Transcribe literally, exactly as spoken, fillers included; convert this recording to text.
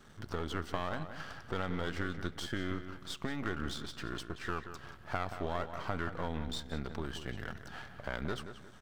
If those are fine, then I measured the two screen grid resistors, which are half watt, one hundred ohms in the Blues Junior. And this